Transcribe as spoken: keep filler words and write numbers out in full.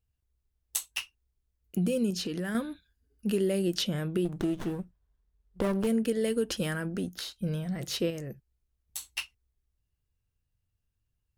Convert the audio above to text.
Dini cilam gilegi ceng abic ducu, dok gin gilego tyen abic i nino acel.